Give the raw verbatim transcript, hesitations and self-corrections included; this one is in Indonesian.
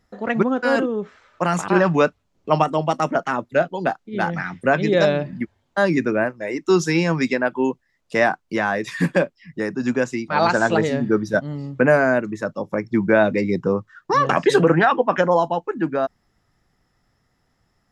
kurang Bener. banget aduh. Orang skillnya buat lompat-lompat tabrak-tabrak kok nggak nggak iya. nabrak gitu iya. kan gimana gitu kan. Nah itu sih yang bikin aku kayak ya itu ya itu juga sih kalau misalnya agresi ya. juga bisa hmm. benar bisa top flag juga kayak gitu. Hmm, yes, tapi yes. sebenarnya aku pakai role apapun juga